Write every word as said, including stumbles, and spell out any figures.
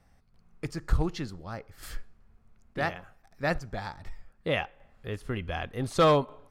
It's a coach's wife. That yeah. That's bad. Yeah, it's pretty bad. And so